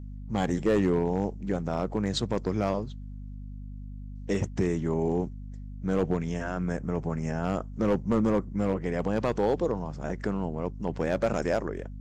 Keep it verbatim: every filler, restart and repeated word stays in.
Marica, yo, yo andaba con eso para todos lados. Este, yo me lo ponía, me, me lo ponía, me lo, me, me lo, me lo quería poner para todo, pero no, sabes que no, no, me lo- no podía perratearlo ya.